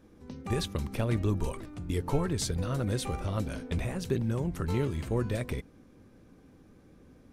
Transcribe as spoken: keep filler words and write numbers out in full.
This from Kelley Blue Book. The Accord is synonymous with Honda and has been known for nearly four decades.